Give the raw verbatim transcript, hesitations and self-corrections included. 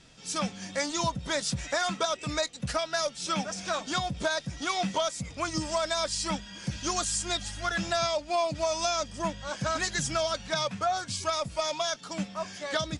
Too. And you a bitch, and I'm about to make it come out you. Let's go. You don't pack, you don't bust when you run out shoot. You a snitch for the nine one one line group. Uh-huh. Niggas know I got birds trying to find my coop. Okay. Got me